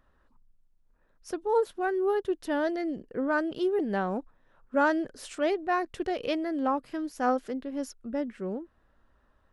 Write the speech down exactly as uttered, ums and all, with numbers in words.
Suppose one were to turn and run even now, run straight back to the inn and lock himself into his bedroom.